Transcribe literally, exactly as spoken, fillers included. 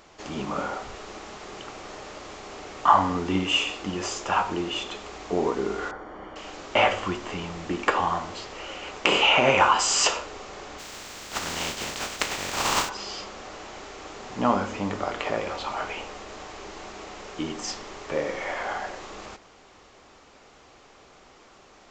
Schemer. Unleash the established order. Everything becomes chaos. Naked chaos. You know the thing about chaos, Harvey? It's there.